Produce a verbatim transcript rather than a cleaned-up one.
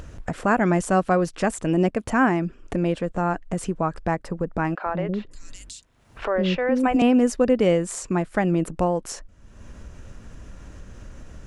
I flatter myself I was just in the nick of time, the Major thought as he walked back to Woodbine Cottage. For as sure as my name is what it is, my friend means a bolt.